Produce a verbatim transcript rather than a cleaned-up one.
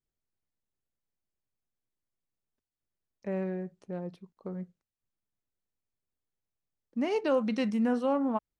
Evet ya, çok komik. Neydi o? Bir de dinozor mu var?